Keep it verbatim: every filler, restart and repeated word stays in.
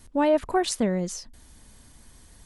Why, of course there is.